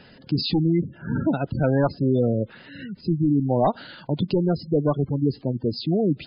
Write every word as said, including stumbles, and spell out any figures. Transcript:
questionner à travers ces, euh, ces éléments-là. En tout cas, merci d'avoir répondu à cette invitation et puis